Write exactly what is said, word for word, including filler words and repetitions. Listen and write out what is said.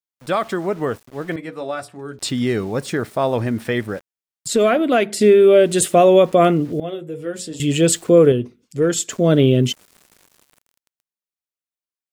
Doctor Woodworth, we're going to give the last word to you. What's your follow him favorite? So I would like to uh, just follow up on one of the verses you just quoted, verse twenty. And